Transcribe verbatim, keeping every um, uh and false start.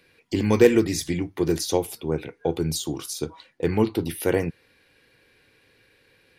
Il modello di sviluppo del software open source è molto differente